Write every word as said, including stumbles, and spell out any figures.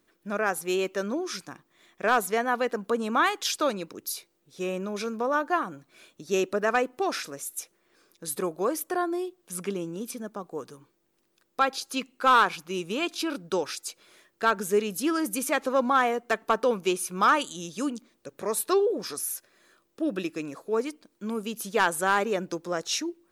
Но разве это нужно? Разве она в этом понимает что-нибудь? Ей нужен балаган, ей подавай пошлость. С другой стороны, взгляните на погоду. Почти каждый вечер дождь. Как зарядилось десятого мая, так потом весь май и июнь. Да просто ужас. Публика не ходит, но ведь я за аренду плачу.